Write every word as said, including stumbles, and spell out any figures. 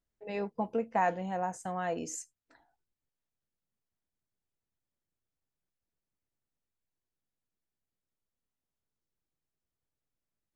meio complicado em relação a isso.